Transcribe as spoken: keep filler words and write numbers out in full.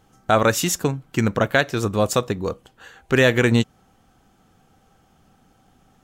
а в российском кинопрокате за двадцатый год при ограничении